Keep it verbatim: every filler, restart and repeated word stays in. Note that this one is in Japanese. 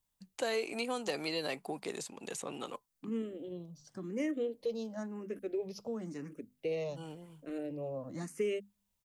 絶対日本では見れない光景ですもんね、そんなの。うんうん。しかもね、本当に、あの、だから動物公園じゃなくって、うん。あの、野生